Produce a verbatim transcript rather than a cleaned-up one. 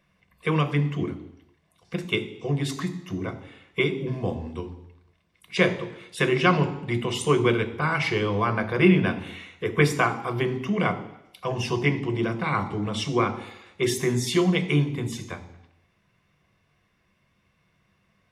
È un'avventura, perché ogni scrittura è un mondo. Certo, se leggiamo di Tolstoj Guerra e Pace o Anna Karenina, eh, questa avventura ha un suo tempo dilatato, una sua estensione e intensità.